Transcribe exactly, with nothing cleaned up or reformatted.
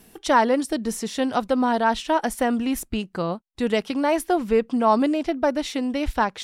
challenged the decision of the Maharashtra Assembly Speaker to recognize the whip nominated by the Shinde faction